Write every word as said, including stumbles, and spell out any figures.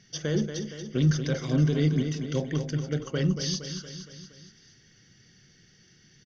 Feld blinkt der andere mit doppelter Frequenz.